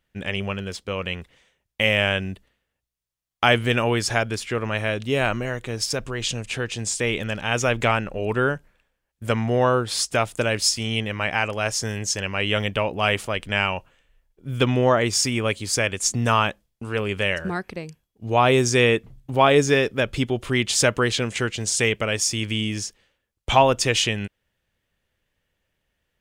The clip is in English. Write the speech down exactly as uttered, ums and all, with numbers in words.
than anyone in this building. And I've been always had this drilled in my head. Yeah, America is separation of church and state. And then as I've gotten older, the more stuff that I've seen in my adolescence and in my young adult life, like now, the more I see, like you said, it's not really there. It's marketing. Why is it, why is it that people preach separation of church and state, but I see these politicians